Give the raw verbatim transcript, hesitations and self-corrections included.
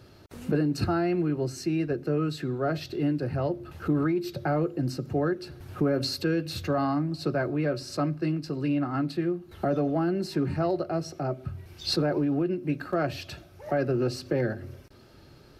But in time, we will see that those who rushed in to help, who reached out in support, who have stood strong so that we have something to lean onto, are the ones who held us up so that we wouldn't be crushed by the despair.